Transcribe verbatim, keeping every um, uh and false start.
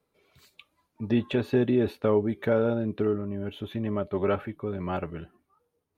Dicha serie está ubicada dentro del universo cinematográfico de Marvel.